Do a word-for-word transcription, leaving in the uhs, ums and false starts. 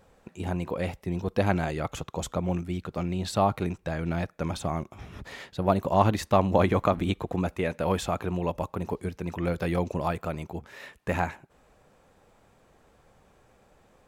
ihan niinku ehti niinku tehdä nämä jaksot, koska mun viikot on niin saakelin täynnä, että mä saan, se vaan niinku ahdistaa mua joka viikko, kun mä tiedän, että oi saakeli, mulla on pakko niinku yrittää niinku löytää jonkun aikaa niinku tehdä